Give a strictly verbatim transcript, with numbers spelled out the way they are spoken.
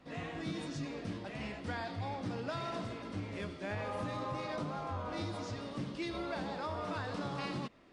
pleases you, I keep right on my love. If dancing here pleases you, keep right on my love.